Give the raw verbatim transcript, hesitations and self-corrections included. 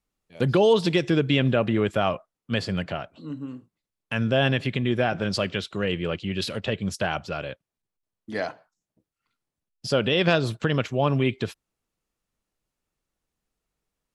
Yes. The goal is to get through the B M W without missing the cut. Mm-hmm. And then if you can do that, then it's like just gravy. Like you just are taking stabs at it. Yeah. So Dave has pretty much one week to